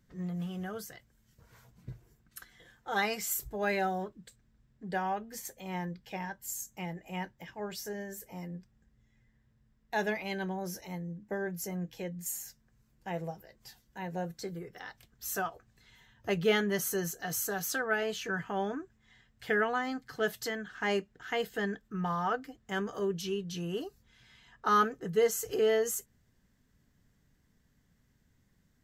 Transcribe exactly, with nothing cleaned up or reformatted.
and he knows it. I spoil dogs and cats and ant horses and other animals and birds and kids. I love it. I love to do that. So, again, this is Accessorize Your Home, Caroline Clifton hyphen Mogg, M O G G. Um, this is